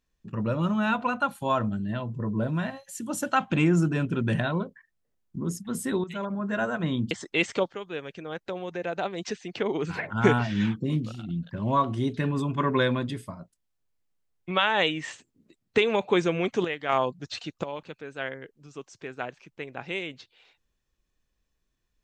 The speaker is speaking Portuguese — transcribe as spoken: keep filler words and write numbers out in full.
O problema não é a plataforma, né? O problema é se você está preso dentro dela ou se você usa ela moderadamente. Esse, esse que é o problema, que não é tão moderadamente assim que eu uso. Ah, entendi. Então aqui temos um problema de fato. Mas tem uma coisa muito legal do TikTok, apesar dos outros pesares que tem da rede,